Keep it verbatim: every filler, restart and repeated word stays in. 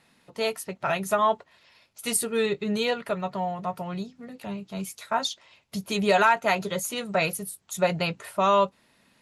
texte. Fait que, par exemple, si t'es sur une île, comme dans ton dans ton livre, là, quand, quand il se crache, puis t'es violent, t'es agressif, ben tu, tu vas être d'un plus fort.